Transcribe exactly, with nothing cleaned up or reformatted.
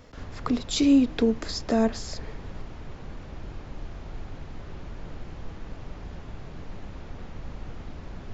включи ютуб старс